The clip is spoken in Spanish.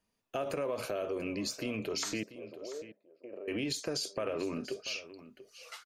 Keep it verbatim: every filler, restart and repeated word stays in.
Ha trabajado en distintos sitios web y revistas para adultos.